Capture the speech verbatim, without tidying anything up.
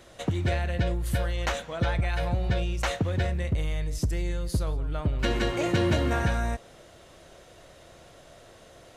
You got a new friend, well I got homies, but in the end it's still so lonely. In the night.